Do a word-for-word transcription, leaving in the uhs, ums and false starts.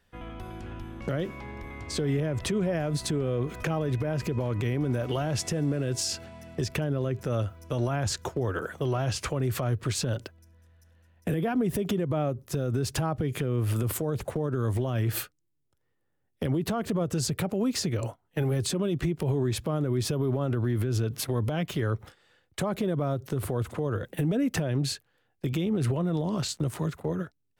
right? So you have two halves to a college basketball game, and that last ten minutes is kind of like the, the last quarter, the last twenty-five percent. And it got me thinking about uh, this topic of the fourth quarter of life. And we talked about this a couple weeks ago, and we had so many people who responded, we said we wanted to revisit. So we're back here talking about the fourth quarter. And many times the game is won and lost in the fourth quarter.